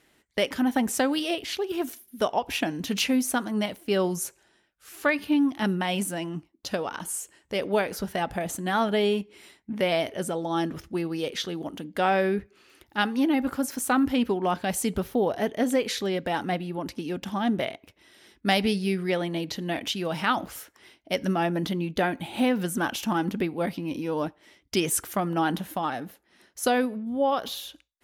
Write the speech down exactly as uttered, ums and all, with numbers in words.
that kind of thing. So we actually have the option to choose something that feels freaking amazing to us, that works with our personality, that is aligned with where we actually want to go. Um, you know, because for some people, like I said before, it is actually about maybe you want to get your time back. Maybe you really need to nurture your health at the moment and you don't have as much time to be working at your desk from nine to five. So what